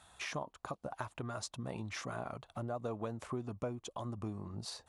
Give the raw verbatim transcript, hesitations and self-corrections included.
Shot cut the aftermast main shroud. Another went through the boat on the booms.